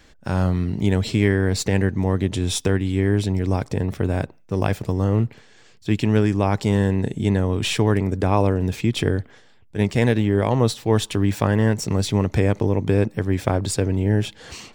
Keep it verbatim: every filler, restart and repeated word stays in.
Um, you know, here a standard mortgage is thirty years and you're locked in for that, the life of the loan. So you can really lock in, you know, shorting the dollar in the future. But in Canada, you're almost forced to refinance unless you want to pay up a little bit every five to seven years.